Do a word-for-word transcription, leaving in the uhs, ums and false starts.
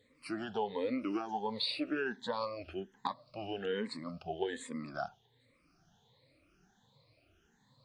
주기도문 누가복음 십일 장 앞부분을 지금 보고 있습니다.